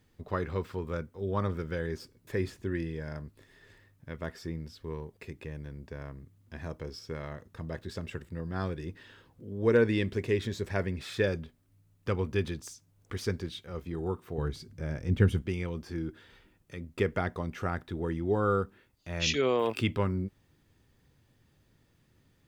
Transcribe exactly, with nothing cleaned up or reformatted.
I'm quite hopeful that one of the various phase three um, uh, vaccines will kick in and um, help us uh, come back to some sort of normality. What are the implications of having shed double digits percentage of your workforce uh, in terms of being able to uh, get back on track to where you were and sure. keep on